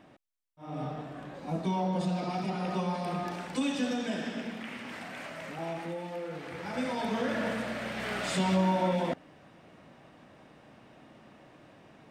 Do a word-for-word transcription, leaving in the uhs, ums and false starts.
Ato ang pasalamatan, ato ang two gentlemen uh, for having over. So